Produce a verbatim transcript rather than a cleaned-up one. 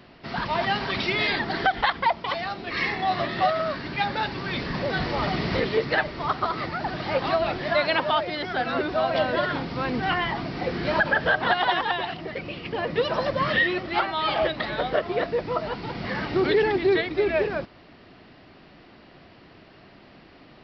I am the king! I am the king, motherfucker! You can't mess with me! She's gonna fall. Hey, Joey, they're gonna fall through the sunroof. Oh, that's funny. Dude, hold on! Dude, them all now. Get out, dude! Get out!